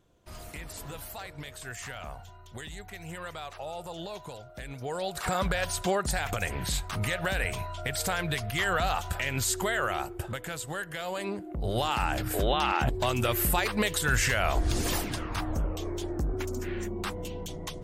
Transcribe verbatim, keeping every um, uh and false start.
It's the Fight Mixer Show, where you can hear about all the local and world combat sports happenings. Get ready. It's time to gear up and square up, because we're going live. Live on the Fight Mixer Show.